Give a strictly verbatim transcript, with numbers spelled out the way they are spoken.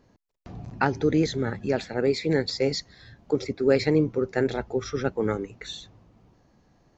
El turisme i els serveis financers constitueixen importants recursos econòmics.